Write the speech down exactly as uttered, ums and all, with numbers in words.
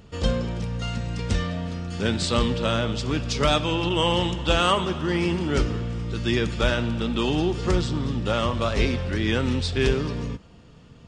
Then sometimes we'd travel on down the Green River to the abandoned old prison down by Adrian's Hill.